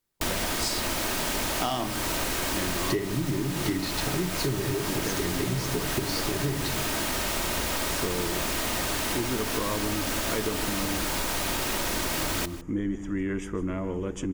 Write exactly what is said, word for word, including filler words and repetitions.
Ah. Der Nil gilt traditionell als der längste Fluss der Welt. So, is it a problem? I don't know. Maybe three years from now, I'll let you know.